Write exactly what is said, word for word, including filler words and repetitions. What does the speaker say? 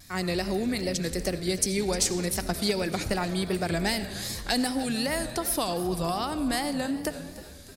عنا له من لجنة التربية والشؤون الثقافية والبحث العلمي بالبرلمان أنه لا تفاوض ما لم ت...